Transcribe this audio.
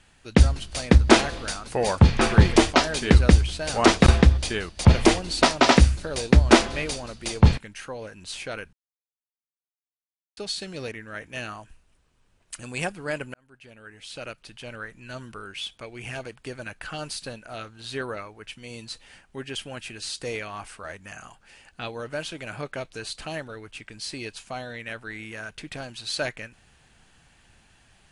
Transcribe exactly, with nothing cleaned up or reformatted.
The drums playing in the background. Four, three, fire two, these other sounds. One, two. But if one sound is fairly long, you may want to be able to control it and shut it. Still simulating right now. And we have the random number generator set up to generate numbers, but we have it given a constant of zero, which means we just want you to stay off right now. Uh, we're eventually going to hook up this timer, which you can see it's firing every uh, two times a second.